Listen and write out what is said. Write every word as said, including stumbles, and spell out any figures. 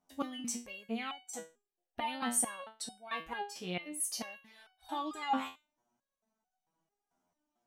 willing to be there to bail us out, to wipe our tears, to hold our